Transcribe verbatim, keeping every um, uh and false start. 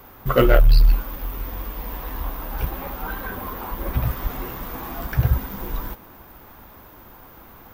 collapsed.